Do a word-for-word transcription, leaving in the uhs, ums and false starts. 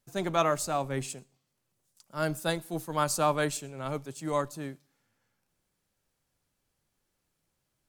think about our salvation. I'm thankful for my salvation, and I hope that you are too.